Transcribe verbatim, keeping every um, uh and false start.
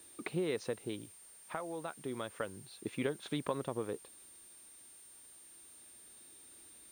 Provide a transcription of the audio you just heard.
"Look here," said he, "how will that do, my friends, if you don't sleep on the top of it?"